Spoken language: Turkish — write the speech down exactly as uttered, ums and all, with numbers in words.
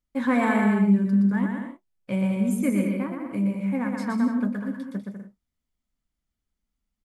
hayal ediyordum ben. E, lisedeyken e, her akşam mutlaka kitap